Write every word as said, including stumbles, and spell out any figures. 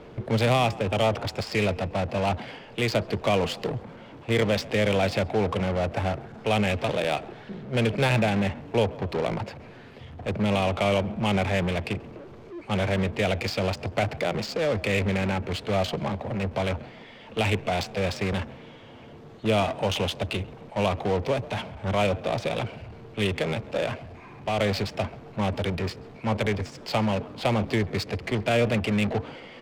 Kun se haasteita ratkaista sillä tapaa, että ollaan lisätty kalustua. Hirveästi erilaisia kulkuneuvoja tähän planeetalle ja me nyt nähdään ne lopputulemat. Et meillä alkaa olla Mannerheimilläkin, Mannerheimin tielläkin sellaista pätkää, missä ei oikein ihminen enää pysty asumaan, kun on niin paljon lähipäästöjä siinä. Ja Oslostakin ollaan kuultu, että ne rajoittaa siellä liikennettä ja Pariisista, Madridista, Madridista saman, samantyyppistä. Että kyllä tämä jotenkin niin kuin